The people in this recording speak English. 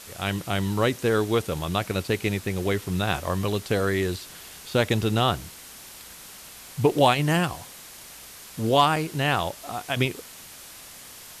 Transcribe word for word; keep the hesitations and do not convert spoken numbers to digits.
I'm, I'm right there with them. I'm not going to take anything away from that. Our military is second to none. But why now? Why now? I mean,